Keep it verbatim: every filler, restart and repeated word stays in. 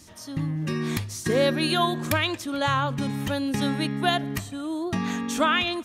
Stereo crank too loud, good friends a regret too. Trying